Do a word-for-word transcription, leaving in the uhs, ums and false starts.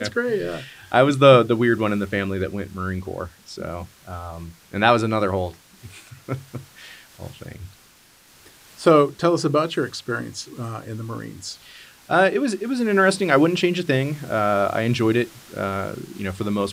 That's great. Yeah. I was the the weird one in the family that went Marine Corps. So, um, and that was another whole whole thing. So, tell us about your experience uh, in the Marines. Uh, it was it was an interesting. I wouldn't change a thing. Uh, I enjoyed it. Uh, you know, for the most